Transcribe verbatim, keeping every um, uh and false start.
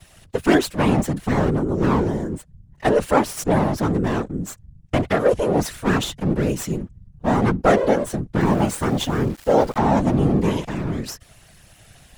The first rains had fallen on the lowlands, and the first snows on the mountains, and everything was fresh and bracing, while an abundance of balmy sunshine filled all the noonday hours.